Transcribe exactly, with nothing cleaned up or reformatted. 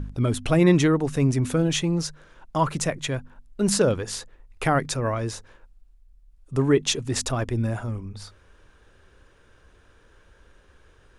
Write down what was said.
The most plain and durable things in furnishings, architecture, and service characterize the rich of this type in their homes.